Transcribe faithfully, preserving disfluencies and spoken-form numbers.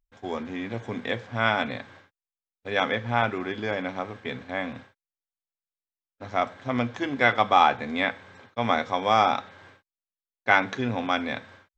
ควร ทีนี้ถ้าคุณ เอฟ ห้า เนี่ย พยายาม เอฟ ห้า ดูเรื่อย ๆ นะครับ เพื่อเปลี่ยนแท่ง นะครับ ถ้ามันขึ้นกากบาท อย่างเงี้ย ก็หมายความว่า การขึ้นของมันเนี่ย